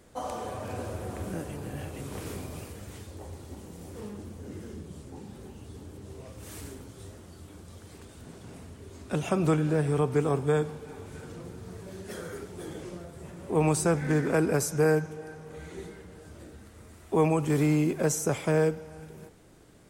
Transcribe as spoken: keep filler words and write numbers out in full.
الحمد لله رب الأرباب ومسبب الأسباب ومجري السحاب